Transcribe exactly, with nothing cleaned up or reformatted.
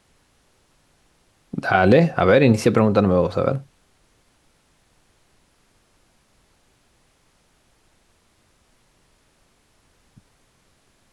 Dale, a ver, inicia preguntándome vos, a ver.